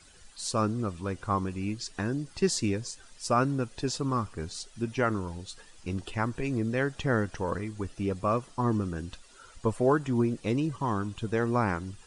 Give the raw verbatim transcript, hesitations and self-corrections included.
son of Lycomedes, and Tisias, son of Tisimachus, the generals, encamping in their territory with the above armament, before doing any harm to their land,